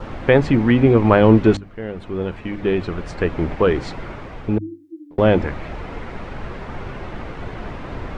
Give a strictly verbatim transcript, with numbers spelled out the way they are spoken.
Fancy reading of my own disappearance within a few days of its taking place in the Atlantic.